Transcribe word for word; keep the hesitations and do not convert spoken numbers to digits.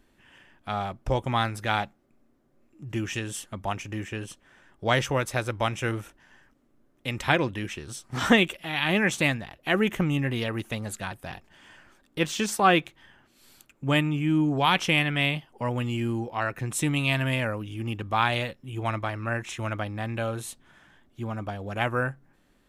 Uh, Pokemon's got douches, a bunch of douches. Weiss Schwarz has a bunch of entitled douches. Like, I understand that. Every community, everything has got that. It's just like when you watch anime or when you are consuming anime or you need to buy it, you want to buy merch, you want to buy Nendos, you want to buy whatever,